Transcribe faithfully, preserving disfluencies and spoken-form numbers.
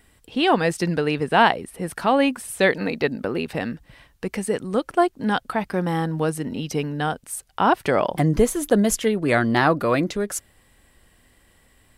He almost didn't believe his eyes. His colleagues certainly didn't believe him, because it looked like Nutcracker Man wasn't eating nuts after all. And this is the mystery we are now going to explore.